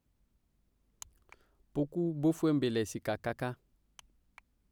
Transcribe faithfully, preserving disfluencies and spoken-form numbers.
Puku bofu embele si kakaka.